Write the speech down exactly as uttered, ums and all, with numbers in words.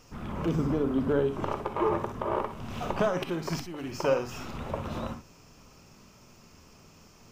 This is gonna be great. I'm kind of curious to see what he says.